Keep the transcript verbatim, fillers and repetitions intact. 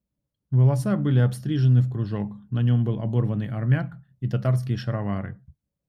Волоса были обстрижены в кружок, на нем был оборванный армяк и татарские шаровары.